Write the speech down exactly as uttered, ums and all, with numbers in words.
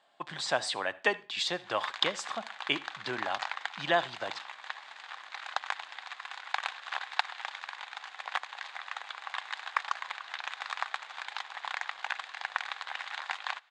propulsa sur la tête du chef d'orchestre et de là, il arriva.